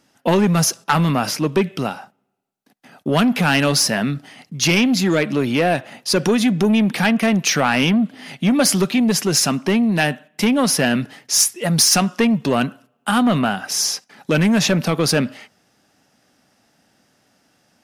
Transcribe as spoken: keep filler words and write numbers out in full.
Oli mas amamas lo bigpla. One kain osem, James you write lo here, suppose you bung him kain kain try him, you must look him this lo something, na ting osem, em something blunt amamas. Lo in English em talk osem,